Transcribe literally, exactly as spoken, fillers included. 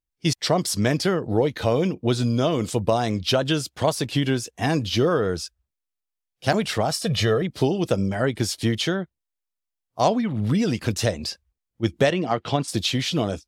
His Trump's mentor, Roy Cohn, was known for buying judges, prosecutors, and jurors. Can we trust a jury pool with America's future? Are we really content with betting our Constitution on a